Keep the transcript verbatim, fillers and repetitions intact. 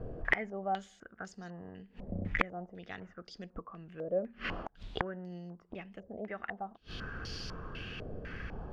Also was, was man ja sonst irgendwie gar nicht wirklich mitbekommen würde. Und ja, das sind irgendwie auch einfach